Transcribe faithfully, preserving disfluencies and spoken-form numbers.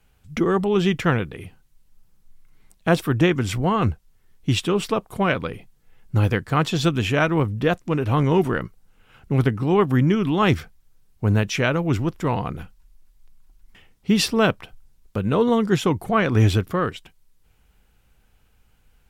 durable as eternity. As for David Swan, he still slept quietly, neither conscious of the shadow of death when it hung over him, nor the glow of renewed life when that shadow was withdrawn. He slept, but no longer so quietly as at first.